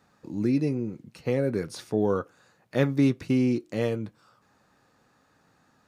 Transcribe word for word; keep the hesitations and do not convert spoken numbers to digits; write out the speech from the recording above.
leading candidates for M V P and